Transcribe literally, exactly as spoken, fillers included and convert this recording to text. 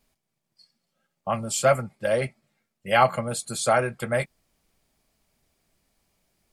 On the seventh day, the alchemist decided to make